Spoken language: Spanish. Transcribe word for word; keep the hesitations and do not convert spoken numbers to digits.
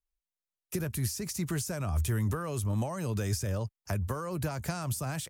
Get up to sixty percent off during Burrow's Memorial Day sale at burrow.com slash